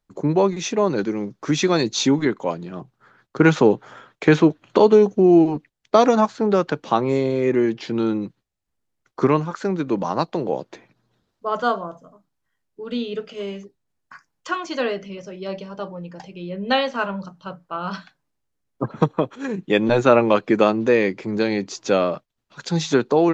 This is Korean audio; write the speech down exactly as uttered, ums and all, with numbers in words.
공부하기 싫어하는 애들은 그 시간이 지옥일 거 아니야. 그래서 계속 떠들고 다른 학생들한테 방해를 주는 그런 학생들도 많았던 것 같아. 맞아, 맞아. 우리 이렇게 학창 시절에 대해서 이야기하다 보니까 되게 옛날 사람 같았다. 옛날 사람 같기도 한데 굉장히 진짜 학창 시절